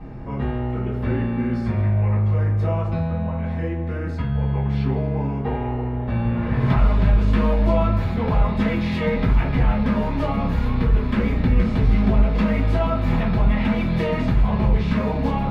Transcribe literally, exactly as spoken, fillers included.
For the fakeness, if you wanna play tough and wanna hate this, I'll always show up. I don't ever slow up, no I don't take shit. I got no love for the fakeness. If you wanna play tough and wanna hate this, I'll always show up.